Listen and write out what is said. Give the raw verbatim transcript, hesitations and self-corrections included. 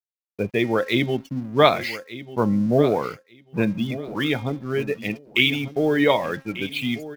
that they were able to rush for more than the three hundred eighty-four yards that the Chiefs